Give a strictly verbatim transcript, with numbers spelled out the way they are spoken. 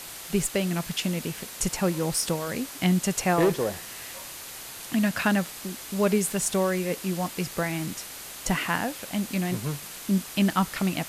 this being an opportunity for, to tell your story and to tell, Hugely. you know, kind of what is the story that you want this brand to have. And, you know, mm-hmm. in, in upcoming episodes,